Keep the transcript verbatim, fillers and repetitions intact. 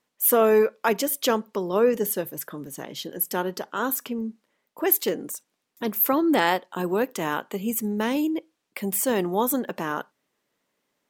So I just jumped below the surface conversation and started to ask him questions. And from that, I worked out that his main concern wasn't about